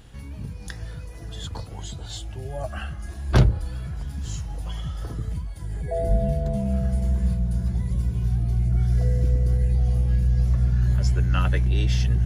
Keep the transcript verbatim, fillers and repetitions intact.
Just close this door. That's the navigation.